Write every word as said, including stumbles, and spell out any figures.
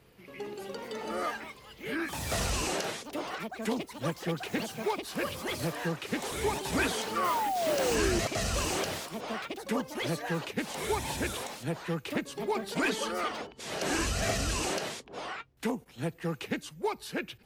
Don't let your kids watch it! Let your kids watch this! Don't let your kids watch it! Let your kids watch this! Don't let your kids watch it!